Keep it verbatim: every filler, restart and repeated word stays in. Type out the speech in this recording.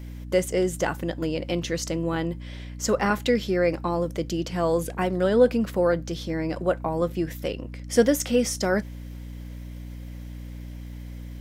This is definitely an interesting one. So after hearing all of the details, I'm really looking forward to hearing what all of you think. So this case starts